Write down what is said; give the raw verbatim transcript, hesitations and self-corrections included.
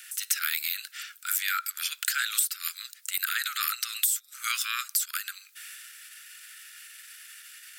ins Detail gehen, weil wir überhaupt keine Lust haben, den ein oder anderen Zuhörer zu einem